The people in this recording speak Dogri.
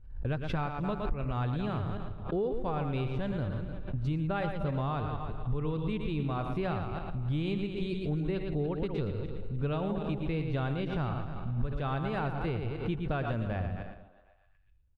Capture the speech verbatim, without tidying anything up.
रक्षात्मक प्रणालियां ओह् फार्मेशन जिंदा इस्तेमाल बरोधी टीम आसेआ गेंद गी उं'दे कोर्ट च ग्राउंड कीते जाने शा बचाने आस्तै कीता जंदा ऐ।